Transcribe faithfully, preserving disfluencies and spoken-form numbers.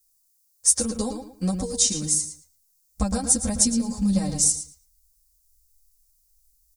С трудом, но получилось. Поганцы противно ухмылялись.